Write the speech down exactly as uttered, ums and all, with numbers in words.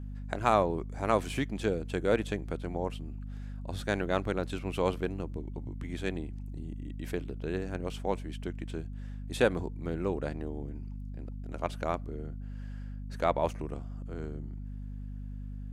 han har jo, han har jo fysikken til at, til at gøre de ting, Patrick Mortensen. Og så skal han jo gerne på et eller andet tidspunkt så også vende og, og, og begive sig ind i, i, i feltet. Det er han jo også forholdsvis dygtig til. Især med, med Lå, der er han jo en, en, en ret skarp, øh, skarp afslutter. Øh.